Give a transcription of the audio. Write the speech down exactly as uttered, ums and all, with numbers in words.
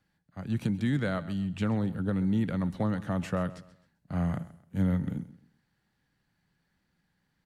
Uh, you can do that, but you generally are going to need an employment contract uh, in a